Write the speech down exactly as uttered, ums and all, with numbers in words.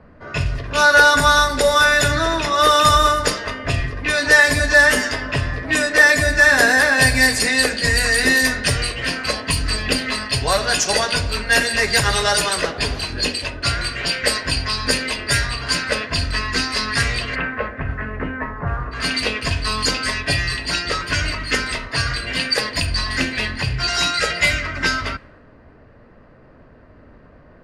Karaman boynunu güde güde, güde güde geçirdim. Bu arada çobanlık günlerindeki anılarımı anlatıyorum size.